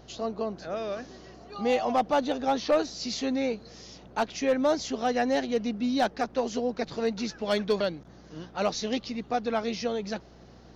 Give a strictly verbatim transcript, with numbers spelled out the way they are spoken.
Tu te rends compte? Ah ouais. Mais on va pas dire grand chose si ce n'est actuellement sur Ryanair il y a des billets à quatorze euros quatre-vingt-dix pour Eindhoven. Mmh. Alors c'est vrai qu'il n'est pas de la région exacte.